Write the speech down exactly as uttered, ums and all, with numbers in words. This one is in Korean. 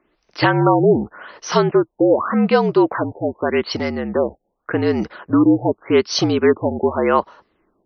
장마는 선조 때 함경도 관찰사를 지냈는데 그는 누르하트의 침입을 경고하여